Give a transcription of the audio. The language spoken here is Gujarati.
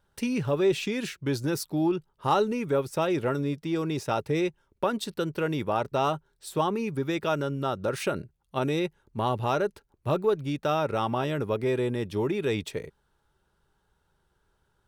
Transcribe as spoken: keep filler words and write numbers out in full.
થી હવે શીર્ષ બિઝનેસ સ્કૂલ, હાલની વ્યવસાયી રણનીતિઓની સાથે, પંચતંત્રની વાર્તા, સ્વામી વિવેકાનંદના દર્શન, અને મહાભારત, ભગવદ્ ગીતા, રામાયણ વગેરેને જોડી રહી છે.